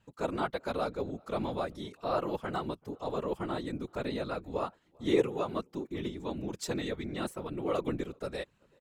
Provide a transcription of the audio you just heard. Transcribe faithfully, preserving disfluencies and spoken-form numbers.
ಕರ್ನಾಟಕ ರಾಗವು ಕ್ರಮವಾಗಿ ಆರೋಹಣ ಮತ್ತು ಅವರೋಹಣ ಎಂದು ಕರೆಯಲಾಗುವ ಏರುವ ಮತ್ತು ಇಳಿಯುವ ಮೂರ್ಛನೆಯ ವಿನ್ಯಾಸವನ್ನು ಒಳಗೊಂಡಿರುತ್ತದೆ.